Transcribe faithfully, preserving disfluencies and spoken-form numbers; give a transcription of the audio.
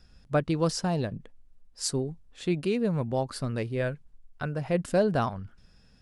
But he was silent. So she gave him a box on the ear and the head fell down.